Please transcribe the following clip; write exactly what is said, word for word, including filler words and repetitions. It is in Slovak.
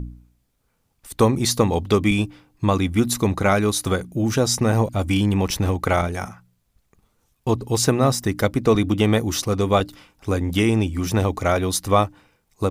V tom istom období mali v Judskom kráľovstve úžasného a výnimočného kráľa. Od osemnástej kapitoly budeme už sledovať len dejiny Južného kráľovstva,